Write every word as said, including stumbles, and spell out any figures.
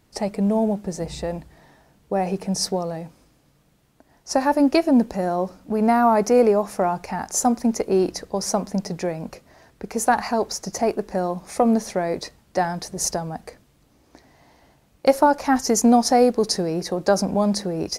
take a normal position where he can swallow. So having given the pill, we now ideally offer our cat something to eat or something to drink, because that helps to take the pill from the throat down to the stomach. If our cat is not able to eat or doesn't want to eat,